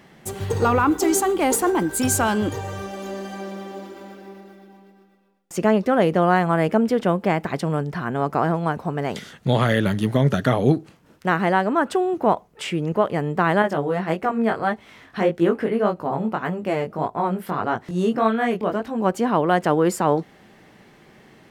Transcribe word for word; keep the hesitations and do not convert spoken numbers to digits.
瀏覽最新嘅新聞資訊。時間亦都嚟到咧，我哋今朝早嘅大眾論壇啦。各位好，我係鄺美玲，我係梁劍光，大家好。嗱係啦，咁啊，中國全國人大咧就會喺今日咧係表決呢個港版嘅國安法啦。議案咧獲得通過之後咧，就會受